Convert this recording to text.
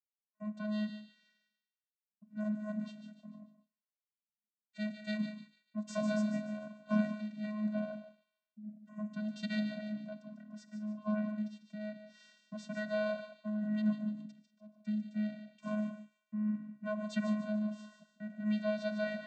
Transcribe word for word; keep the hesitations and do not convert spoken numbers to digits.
本当に、な、なんでしょうね、この、経験を積んで、はい、日本が、本当に綺麗な海だと思いますけど、はい、降りてきて、まあ、それが、あの、海の方に出てきていて、はい、うん、まあもちろん、あの、海側じゃない